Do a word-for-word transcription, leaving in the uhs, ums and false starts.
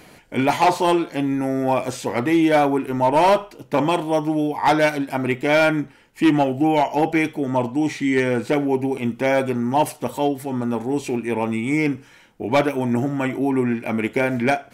اللي حصل انه السعودية والامارات تمردوا على الامريكان في موضوع اوبك ومرضوش يزودوا انتاج النفط خوفا من الروس والايرانيين، وبدأوا ان هم يقولوا للامريكان لا